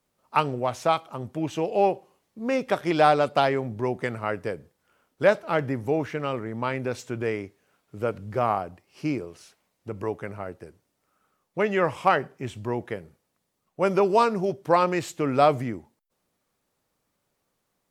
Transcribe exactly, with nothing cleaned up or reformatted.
ang wasak ang puso o may kakilala tayong broken-hearted. Let our devotional remind us today that God heals the broken-hearted. When your heart is broken, when the one who promised to love you